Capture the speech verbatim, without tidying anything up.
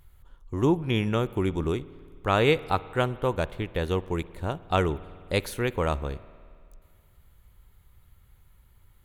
ৰোগ নিৰ্ণয় কৰিবলৈ প্ৰায়ে আক্ৰান্ত গাঁঠিৰ তেজৰ পৰীক্ষা আৰু এক্স-ৰে কৰা হয়।